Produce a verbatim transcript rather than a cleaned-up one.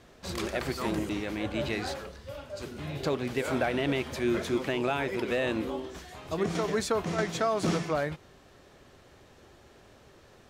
Everything, the, I mean, D Js, it's a totally different dynamic to, to playing live with a band. And we saw, we saw Craig Charles on the plane.